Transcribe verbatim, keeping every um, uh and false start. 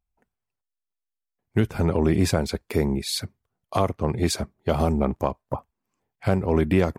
Nyt hän oli isänsä kengissä, Arton isä ja Hannan pappa. Hän oli diak-